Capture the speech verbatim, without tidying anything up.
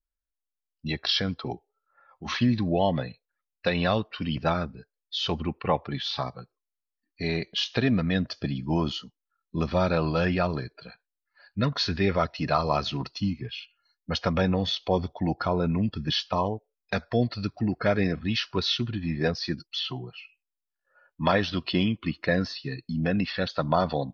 E acrescentou: o Filho do Homem tem autoridade sobre o próprio sábado. É extremamente perigoso levar a lei à letra. Não que se deva atirá-la às urtigas, mas também não se pode colocá-la num pedestal a ponto de colocar em risco a sobrevivência de pessoas. Mais do que a implicância e manifesta má vontade